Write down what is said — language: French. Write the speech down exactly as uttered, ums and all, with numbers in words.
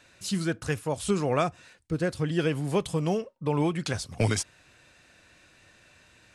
Si vous êtes très fort ce jour-là, peut-être lirez-vous votre nom dans le haut du classement. On est...